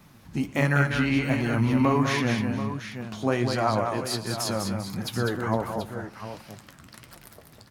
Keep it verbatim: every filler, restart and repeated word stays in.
the energy and the emotion plays out. It's it's um it's very powerful.